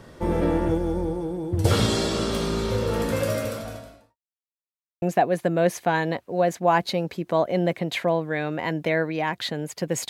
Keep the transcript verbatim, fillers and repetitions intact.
That was the most fun was watching people in the control room and their reactions to the